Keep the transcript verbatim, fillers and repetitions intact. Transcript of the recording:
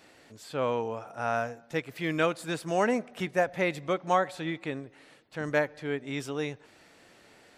And so uh, take a few notes this morning. Keep that page bookmarked so you can turn back to it easily.